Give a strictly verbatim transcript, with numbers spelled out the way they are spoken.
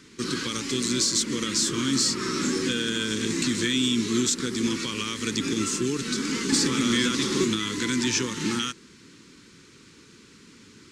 Para todos esses corações eh, que vêm em busca de uma palavra de conforto para dar na grande jornada.